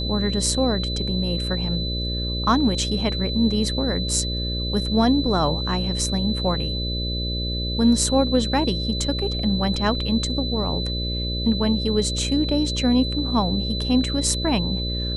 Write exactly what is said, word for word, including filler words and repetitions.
ordered a sword to be made for him, on which he had written these words, "With one blow I have slain forty." When the sword was ready, he took it and went out into the world, and when he was two days' journey from home, he came to a spring,